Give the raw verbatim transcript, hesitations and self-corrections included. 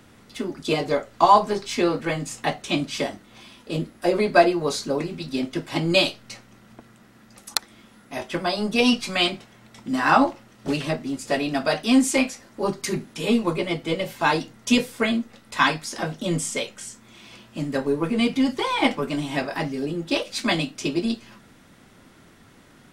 to gather all the children's attention, and everybody will slowly begin to connect. After my engagement, now we have been studying about insects. Well, today we're going to identify different types of insects. And the way we're going to do that, we're going to have a little engagement activity.